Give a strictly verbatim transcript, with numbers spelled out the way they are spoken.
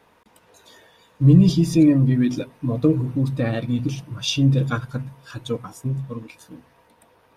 Миний хийсэн юм гэвэл модон хөхүүртэй айргийг л машин дээр гаргахад хажуугаас нь урвалдсан юм.